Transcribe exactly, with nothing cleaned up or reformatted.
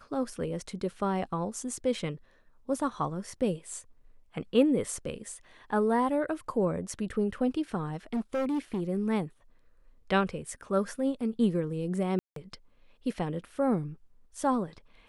closely as to defy all suspicion, was a hollow space, and in this space a ladder of cords between twenty-five and thirty feet in length. Dantes closely and eagerly examined it. He found it firm, solid,